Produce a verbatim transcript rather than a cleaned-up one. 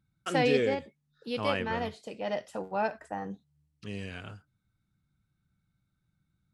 So Undo. you did you did However. manage to get it to work then. Yeah.